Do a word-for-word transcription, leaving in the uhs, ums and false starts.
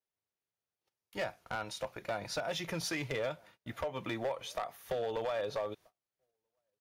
Yeah, and stop it going. So as you can see here, you probably watched that fall away as I was